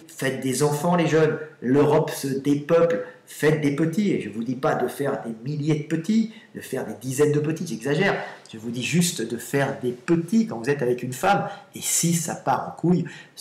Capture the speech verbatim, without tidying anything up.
faites des enfants les jeunes, l'Europe se dépeuple, faites des petits, et je ne vous dis pas de faire des milliers de petits, de faire des dizaines de petits, j'exagère, je vous dis juste de faire des petits quand vous êtes avec une femme, et si ça part en couille,